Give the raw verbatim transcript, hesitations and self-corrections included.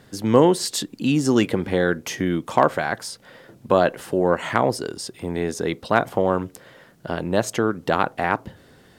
is most easily compared to Carfax, but for houses. It is a platform, uh, Nestor dot app.